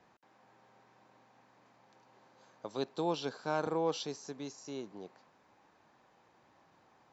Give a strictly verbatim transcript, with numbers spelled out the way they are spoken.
вы тоже хороший собеседник